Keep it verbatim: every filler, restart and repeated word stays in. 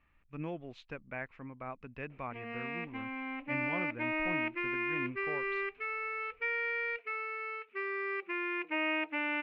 The nobles stepped back from about the dead body of their ruler, and one of them pointed to the grinning corpse.